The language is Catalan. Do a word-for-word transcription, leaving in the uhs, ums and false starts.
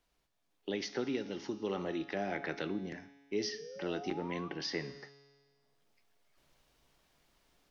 La història del futbol americà a Catalunya és relativament recent.